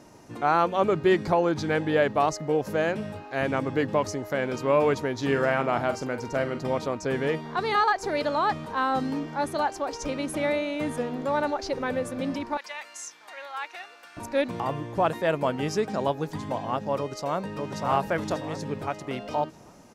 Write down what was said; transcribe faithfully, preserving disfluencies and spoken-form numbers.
Um, I'm a big college and N B A basketball fan, and I'm a big boxing fan as well, which means year-round I have some entertainment to watch on T V. I mean, I like to read a lot. Um, I also like to watch T V series, and the one I'm watching at the moment is the Mindy Project. I really like it. It's good. I'm quite a fan of my music. I love listening to my iPod all the time. All the time. Uh, favourite type of music would have to be pop.